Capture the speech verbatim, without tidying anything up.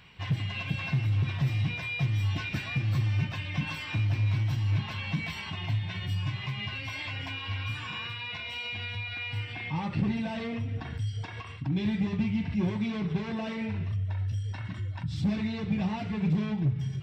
आखिरी लाइन मेरी देवी गीत की होगी और दो लाइन स्वर्गीय बिरहा के जोग